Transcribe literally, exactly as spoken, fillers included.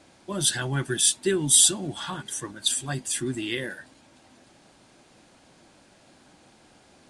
was, however, still so hot from its flight through the air.